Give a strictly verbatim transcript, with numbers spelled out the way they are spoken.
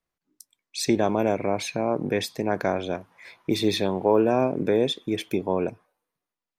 Si la mare arrasa, ves-te'n a casa, i si s'engola, ves i espigola.